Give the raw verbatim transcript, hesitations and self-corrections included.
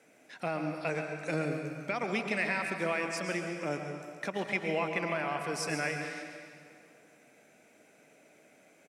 Um, uh, uh, about a week and a half ago, I had somebody, uh, a couple of people walk into my office, and I